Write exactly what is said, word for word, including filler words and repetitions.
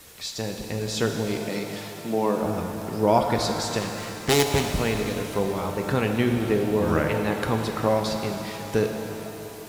extent, and certainly a more uh, raucous extent. They had been playing together for a while. They kind of knew who they were, right. And that comes across in the